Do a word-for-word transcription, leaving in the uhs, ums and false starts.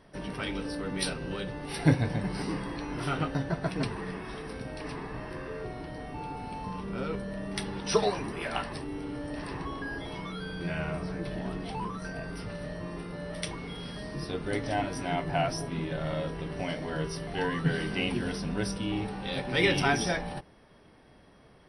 Are you fighting with a sword made out of wood? Oh. Trolling me, yeah. No. So Breakdown is now past the uh, the point where it's very, very dangerous and risky. Yeah, can I get a time check?